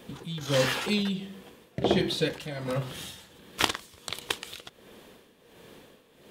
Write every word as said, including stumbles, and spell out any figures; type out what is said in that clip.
the Evo E chipset camera.